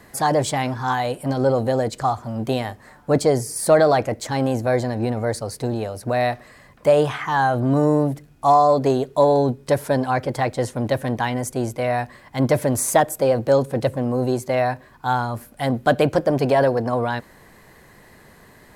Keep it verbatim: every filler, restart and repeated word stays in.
outside of Shanghai in a little village called Hengdian, which is sort of like a Chinese version of Universal Studios, where they have moved all the old different architectures from different dynasties there and different sets they have built for different movies there, uh, and but they put them together with no rhyme.